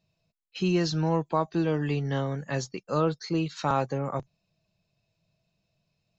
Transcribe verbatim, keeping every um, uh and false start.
He is more popularly known as the earthly father of